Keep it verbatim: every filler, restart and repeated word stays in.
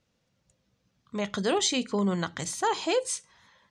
ما يقدروش يكونوا ناقص صح، حيت